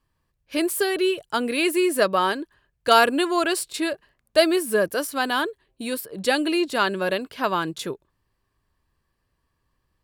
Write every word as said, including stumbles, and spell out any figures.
ہِنسٲری انگریزی زبان کارنِوورس چھِ تٔمِس ذٲژَس وَنان یُس جنگلی جانورن کھٮ۪وان چھُ۔